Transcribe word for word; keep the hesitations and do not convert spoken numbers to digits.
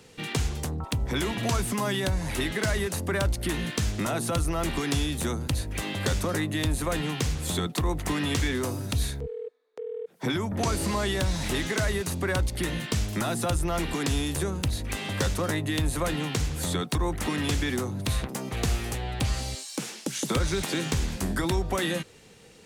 Любовь моя играет в прятки, на сознанку не идет. Который день звоню, все трубку не берет. Любовь моя играет в прятки, на сознанку не идет. Который день звоню, все трубку не берет. Что же ты, глупая?